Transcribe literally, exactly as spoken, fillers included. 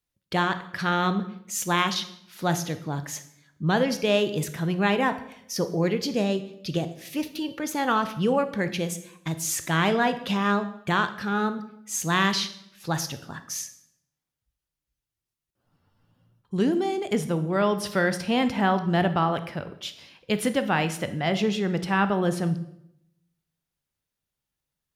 dot com slash Flusterclux. Mother's Day is coming right up, so order today to get fifteen percent off your purchase at skylightcal dot com slash Flusterclux. Lumen is the world's first handheld metabolic coach. It's a device that measures your metabolism